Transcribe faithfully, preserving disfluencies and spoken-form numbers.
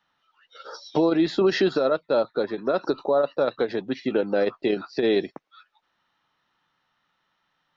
Police ubushize yaratakaje, natwe twaratakaje dukina na Etincelles.